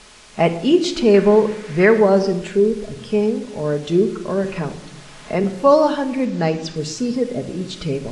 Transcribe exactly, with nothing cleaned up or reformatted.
At each table there was in truth a king or a duke or a count, and full a hundred knights were seated at each table.